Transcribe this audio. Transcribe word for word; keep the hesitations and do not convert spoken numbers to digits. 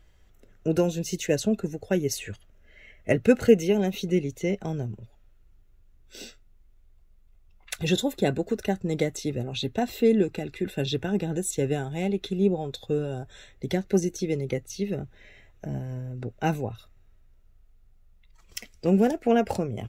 ou dans une situation que vous croyez sûre. Elle peut prédire l'infidélité en amour. Je trouve qu'il y a beaucoup de cartes négatives. Alors, j'ai pas fait le calcul, enfin, j'ai pas regardé s'il y avait un réel équilibre entre euh, les cartes positives et négatives. Euh, bon, à voir. Donc, voilà pour la première.